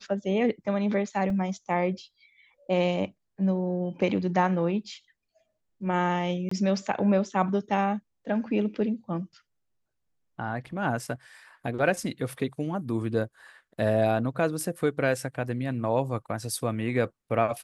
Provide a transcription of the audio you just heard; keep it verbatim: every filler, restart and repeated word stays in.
fazer, tem um aniversário mais tarde, é, no período da noite, mas meu, o meu sábado tá tranquilo por enquanto. Ah, que massa. Agora sim, eu fiquei com uma dúvida. É, no caso, você foi para essa academia nova com essa sua amiga para